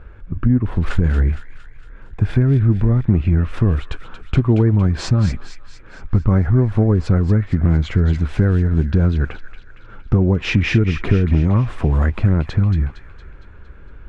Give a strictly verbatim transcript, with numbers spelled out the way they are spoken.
A beautiful fairy. The fairy who brought me here first took away my sight, but by her voice I recognized her as the fairy of the desert, though what she should have carried me off for I cannot tell you.